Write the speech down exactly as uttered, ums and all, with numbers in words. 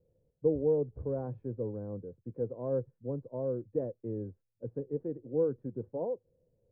the world crashes around us, because our once our debt is, if it were to default,